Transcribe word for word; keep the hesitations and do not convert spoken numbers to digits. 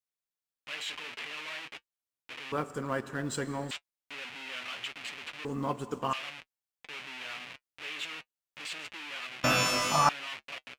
bicycle tail light, left and right turn signals. We have the, uh, as you can see, the little knobs at the bottom for the um, laser. This is the um, on and off button.